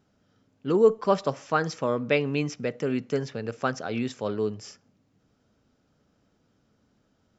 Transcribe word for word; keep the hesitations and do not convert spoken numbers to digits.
lower cost of funds for a bank means better returns when the funds are used for loans